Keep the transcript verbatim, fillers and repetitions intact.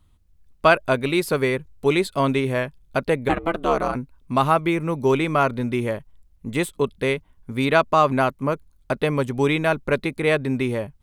ਪਰ ਅਗਲੀ ਸਵੇਰ ਪੁਲਿਸ ਆਉਂਦੀ ਹੈ ਅਤੇ ਗੜਬੜ ਦੌਰਾਨ ਮਹਾਬੀਰ ਨੂੰ ਗੋਲੀ ਮਾਰ ਦਿੰਦੀ ਹੈ, ਜਿਸ ਉੱਤੇ ਵੀਰਾ ਭਾਵਨਾਤਮਕ ਅਤੇ ਮਜਬੂਰੀ ਨਾਲ ਪ੍ਰਤੀਕ੍ਰਿਆ ਦਿੰਦੀ ਹੈ।